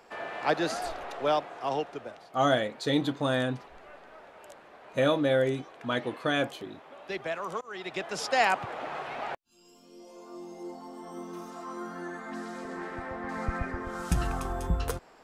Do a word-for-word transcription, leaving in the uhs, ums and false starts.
I just, well, I hope the best. All right, change of plan. Hail Mary, Michael Crabtree. They better hurry to get the snap.